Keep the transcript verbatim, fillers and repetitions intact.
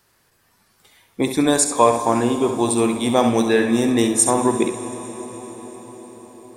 می‌تونست کارخانه‌ای به بزرگی و مدرنی نیسان رو بگه.